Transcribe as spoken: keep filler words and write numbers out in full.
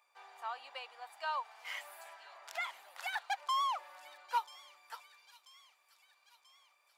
It's all you, baby. Let's go. Yes! Yes! Yes! Go!